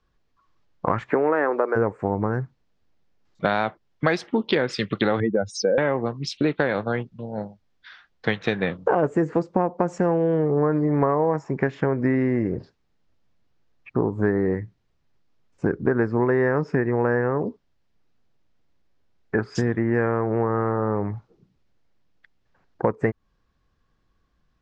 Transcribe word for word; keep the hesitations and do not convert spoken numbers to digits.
Eu acho que um leão da melhor forma, né? Ah, mas por que assim? Porque ele é o rei da selva? Me explica aí, eu não, não tô entendendo. Ah, se fosse pra, pra ser um, um animal, assim, questão de. Deixa eu ver. Se- Beleza, o leão seria um leão. Eu seria uma. Pode ser